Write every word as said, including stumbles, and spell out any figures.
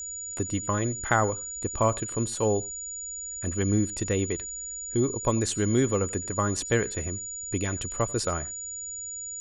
The divine power departed from Saul and removed to David, who, upon this removal of the divine spirit to him, began to prophesy.